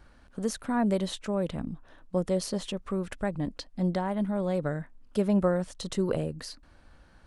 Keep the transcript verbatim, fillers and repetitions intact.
For this crime they destroyed him, but their sister proved pregnant and died in her labor, giving birth to two eggs.